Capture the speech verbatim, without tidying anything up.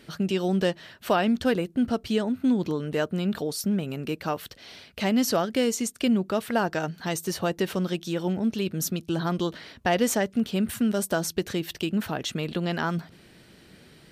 machen die Runde. Vor allem Toilettenpapier und Nudeln werden in großen Mengen gekauft. Keine Sorge, es ist genug auf Lager, heißt es heute von Regierung und Lebensmittelhandel. Beide Seiten kämpfen, was das betrifft, gegen Falschmeldungen an.